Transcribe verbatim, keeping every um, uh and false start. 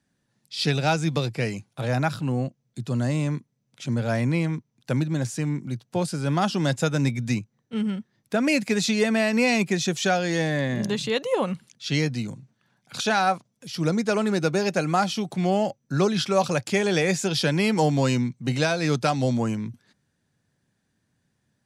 של רזי ברקאי. הרי אנחנו, עיתונאים, כשמראיינים, תמיד מנסים לתפוס איזה משהו מהצד הנגדי. Mm-hmm. תמיד, כדי שיהיה מעניין, כדי שאפשר יהיה... כדי שיהיה דיון. שיהיה דיון. עכשיו, שולמית אלוני מדברת על משהו כמו לא לשלוח לכלא לעשר שנים הומואים, בגלל היותם הומואים.